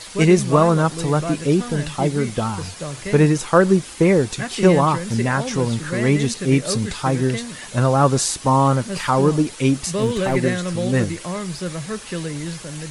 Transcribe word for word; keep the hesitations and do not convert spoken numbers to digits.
It is well enough to let the ape and tiger die, but it is hardly fair to kill off the natural and courageous apes and tigers and allow the spawn of cowardly apes and tigers to live.